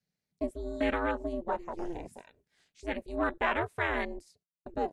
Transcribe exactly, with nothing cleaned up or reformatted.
is literally what Heather May said. She said, if you want better friends, but